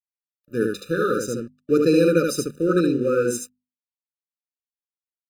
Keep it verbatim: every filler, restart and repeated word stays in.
their terrorism, what they ended up supporting was